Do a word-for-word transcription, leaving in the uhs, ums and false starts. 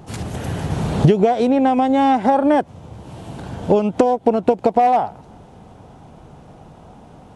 Juga ini namanya hairnet untuk penutup kepala.